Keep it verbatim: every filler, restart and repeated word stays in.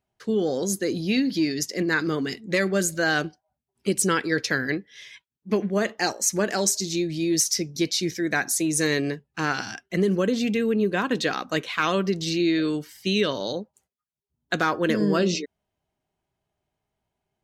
tools that you used in that moment. There was the, it's not your turn, but what else? What else did you use to get you through that season? Uh, and then what did you do when you got a job? Like, how did you feel about when it mm. was your